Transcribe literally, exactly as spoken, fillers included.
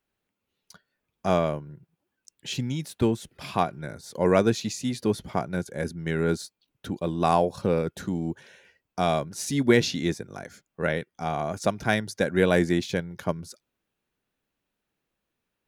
um she needs those partners, or rather she sees those partners as mirrors to allow her to um see where she is in life, right? Uh sometimes that realization comes